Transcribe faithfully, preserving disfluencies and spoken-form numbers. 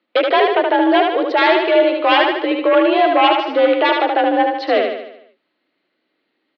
एकर पतंगक ऊंचाई के रिकॉर्ड त्रिकोणीय बॉक्स डेल्टा पतंगक छै।